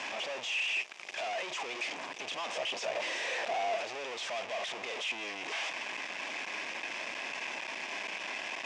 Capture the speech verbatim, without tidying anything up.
a pledge uh, each week, each month I should say, uh, as little as five bucks will get you